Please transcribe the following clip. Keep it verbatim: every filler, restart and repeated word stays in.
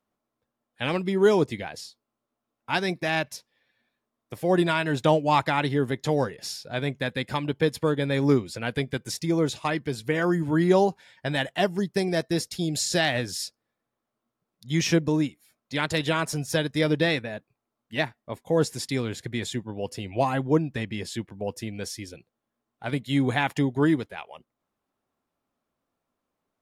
And I'm going to be real with you guys. I think that the 49ers don't walk out of here victorious. I think that they come to Pittsburgh and they lose. And I think that the Steelers hype is very real and that everything that this team says, you should believe. Deontay Johnson said it the other day that, yeah, of course the Steelers could be a Super Bowl team. Why wouldn't they be a Super Bowl team this season? I think you have to agree with that one.